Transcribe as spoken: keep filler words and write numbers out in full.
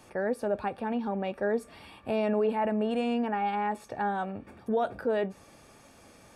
So the Pike County Homemakers, and we had a meeting, and I asked um, what could